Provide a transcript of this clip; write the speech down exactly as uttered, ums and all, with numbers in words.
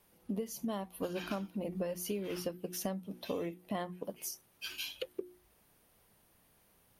This map was accompanied by a series of exemplary pamphlets.